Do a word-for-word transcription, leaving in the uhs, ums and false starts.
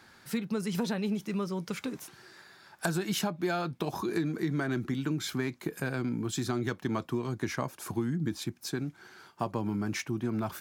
fühlt man sich wahrscheinlich nicht immer so unterstützt. Also ich habe ja doch in, in meinem Bildungsweg, ähm, muss ich sagen, ich habe die Matura geschafft, früh mit siebzehn, habe aber mein Studium nach